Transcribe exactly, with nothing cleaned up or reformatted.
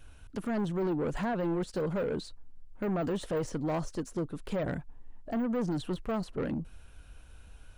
The friends really worth having were still hers. Her mother's face had lost its look of care, and her business was prospering.